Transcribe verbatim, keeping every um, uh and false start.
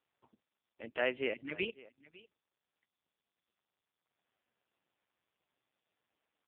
انت عايز ايه، اجنبي؟